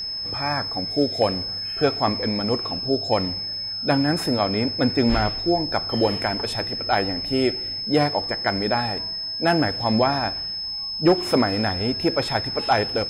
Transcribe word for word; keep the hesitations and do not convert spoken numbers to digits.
ภาคของผู้คนเพื่อความเป็นมนุษย์ของผู้คนดังนั้นสิ่งเหล่านี้มันจึงมาพ่วงกับกระบวนการประชาธิปไตยอย่างที่แยกออกจากกันไม่ได้นั่นหมายความว่ายุคสมัยไหนที่ประชาธิปไตยเติบ